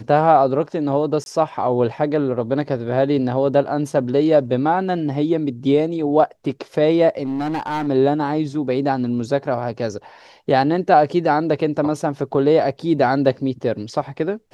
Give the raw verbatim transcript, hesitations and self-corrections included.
وقتها ادركت ان هو ده الصح، او الحاجة اللي ربنا كاتبها لي ان هو ده الانسب ليا، بمعنى ان هي مدياني وقت كفاية ان انا اعمل اللي انا عايزه بعيد عن المذاكرة وهكذا. يعني انت اكيد عندك، انت مثلا في الكلية اكيد عندك ميد ترم، صح كده؟